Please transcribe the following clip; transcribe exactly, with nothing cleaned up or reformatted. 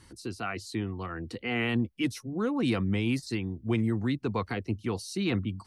as I soon learned. And it's really amazing when you read the book. I think you'll see and be